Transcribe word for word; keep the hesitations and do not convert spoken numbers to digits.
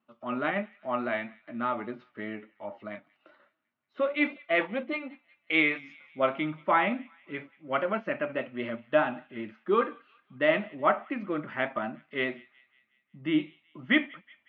online, online, and now it is paid offline. So if everything is working fine, if whatever setup that we have done is good, then what is going to happen is the V I P